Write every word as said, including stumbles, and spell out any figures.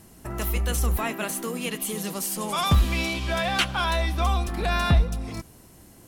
The fit to survive, but I still hear the tears of a soul. Mommy, dry your eyes, don't cry.